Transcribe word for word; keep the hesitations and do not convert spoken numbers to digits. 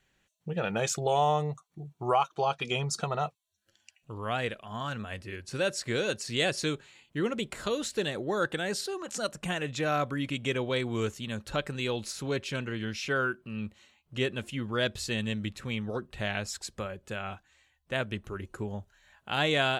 We got a nice long rock block of games coming up. Right on, my dude. So that's good. So yeah, so you're going to be coasting at work, and I assume it's not the kind of job where you could get away with, you know, tucking the old Switch under your shirt and getting a few reps in in between work tasks, but uh, that'd be pretty cool. I uh,